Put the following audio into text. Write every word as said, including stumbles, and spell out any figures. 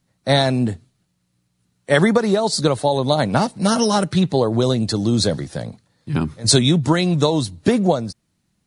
And everybody else is going to fall in line. Not, not a lot of people are willing to lose everything. Yeah. And so you bring those big ones